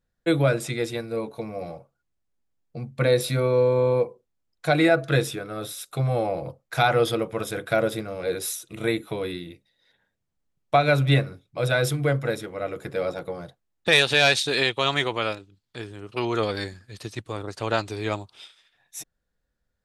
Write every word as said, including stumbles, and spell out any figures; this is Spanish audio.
Pero igual sigue siendo como un precio, calidad-precio, no es como caro solo por ser caro, sino es rico y pagas bien. O sea, es un buen precio para lo que te vas a comer. Sí, o sea, es eh, económico para el, el rubro de este tipo de restaurantes, digamos.